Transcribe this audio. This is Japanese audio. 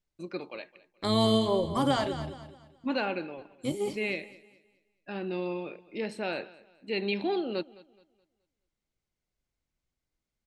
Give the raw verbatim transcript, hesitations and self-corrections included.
続くの、これ。おー、まだある。まだあるの。えー、で、あの、いやさ、じゃあ日本の